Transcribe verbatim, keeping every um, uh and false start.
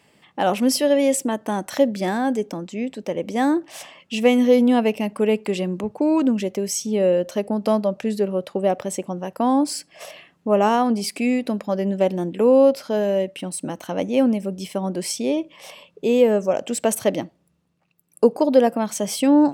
Alors je me suis réveillée ce matin très bien, détendue, tout allait bien. Je vais à une réunion avec un collègue que j'aime beaucoup, donc j'étais aussi euh, très contente en plus de le retrouver après ses grandes vacances. Voilà, on discute, on prend des nouvelles l'un de l'autre, euh, et puis on se met à travailler, on évoque différents dossiers, et euh, voilà, tout se passe très bien. Au cours de la conversation,